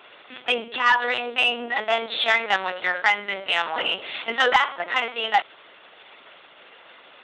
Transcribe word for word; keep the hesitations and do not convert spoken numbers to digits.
like gathering things and then sharing them with your friends and family. And so that's the kind of thing that